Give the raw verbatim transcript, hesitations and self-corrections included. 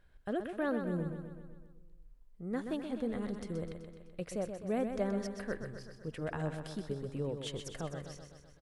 I looked around the room. Nothing had been added to it, except red damask curtains, which were out of keeping with the old shit's colors.